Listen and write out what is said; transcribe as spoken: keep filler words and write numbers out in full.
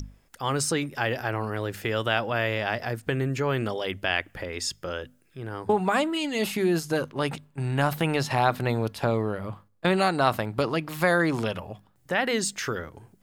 honestly, I, I don't really feel that way. I, I've been enjoying the laid-back pace, but, you know. Well, my main issue is that, like, nothing is happening with Toru. I mean, not nothing, but, like, very little. That is true.